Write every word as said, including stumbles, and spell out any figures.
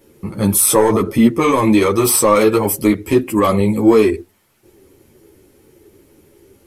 and saw the people on the other side of the pit running away.